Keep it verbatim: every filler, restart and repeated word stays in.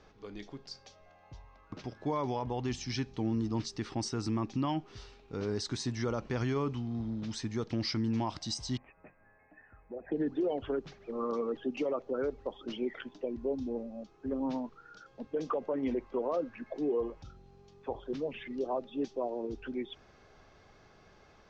Bonne écoute. Pourquoi avoir abordé le sujet de ton identité française maintenant ? euh, Est-ce que c'est dû à la période ou, ou c'est dû à ton cheminement artistique ? Bon, c'est les deux en fait. Euh, c'est dû à la période parce que j'ai écrit cet album en, plein, en pleine campagne électorale. Du coup, euh, forcément, je suis irradié par euh, tous les